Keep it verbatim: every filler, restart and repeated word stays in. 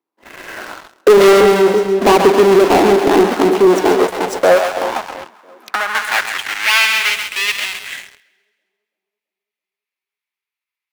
Und da beginnen wir bei uns einfach am vierundzwanzigsten zwölften